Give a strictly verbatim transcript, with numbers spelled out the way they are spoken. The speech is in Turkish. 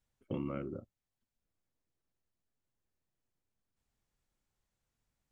Onlarda.